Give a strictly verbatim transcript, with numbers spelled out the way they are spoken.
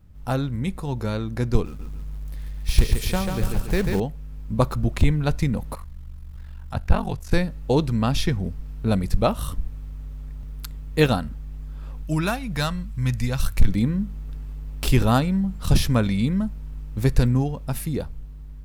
על מיקרוגל גדול, שאפשר לחטא בו בקבוקים לתינוק. אתה רוצה עוד משהו למטבח? ערן, אולי גם מדיח כלים, קיריים חשמליים ותנור אפייה.